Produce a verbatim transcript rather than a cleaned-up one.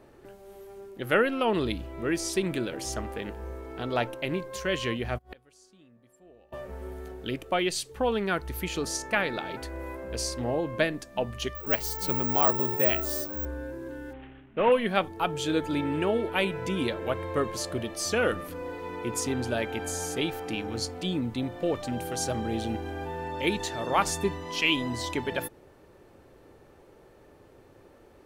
You're very lonely, very singular something, unlike any treasure you have ever seen before. Lit by a sprawling artificial skylight, a small bent object rests on the marble desk. Though you have absolutely no idea what purpose could it serve, it seems like its safety was deemed important for some reason. Eight rusted chains give it a